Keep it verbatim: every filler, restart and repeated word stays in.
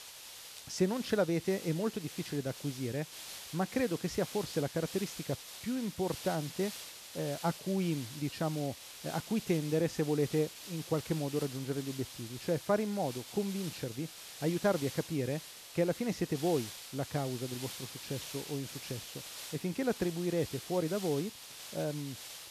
Se non ce l'avete è molto difficile da acquisire, ma credo che sia forse la caratteristica più importante eh, a cui, diciamo, eh, a cui tendere se volete in qualche modo raggiungere gli obiettivi, cioè fare in modo, convincervi, aiutarvi a capire che alla fine siete voi la causa del vostro successo o insuccesso, e finché l'attribuirete fuori da voi, ehm,